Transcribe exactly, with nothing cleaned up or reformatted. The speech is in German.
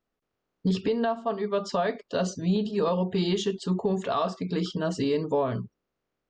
Ich bin davon überzeugt, dass wir die europäische Zukunft ausgeglichener sehen wollen.